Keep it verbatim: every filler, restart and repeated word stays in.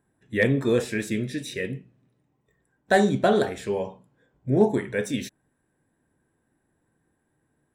严格实行之前。但一般来说，魔鬼的祭